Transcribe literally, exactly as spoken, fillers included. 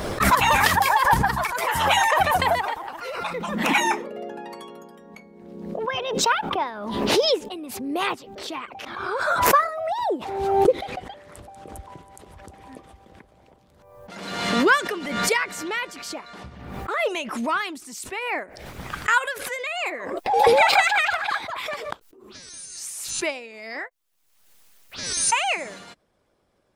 Where did Jack go? He's in this magic shack. Follow me. Welcome to Jack's Magic Shack. I make rhymes to spare out of thin air. Spare air.